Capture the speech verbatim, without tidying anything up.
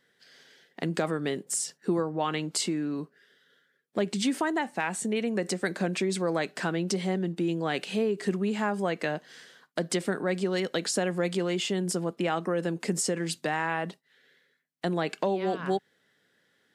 and governments who were wanting to, like, did you find that fascinating that different countries were like coming to him and being like, hey, could we have like a, a different regulate, like set of regulations of what the algorithm considers bad? And like, oh, yeah. we'll, we'll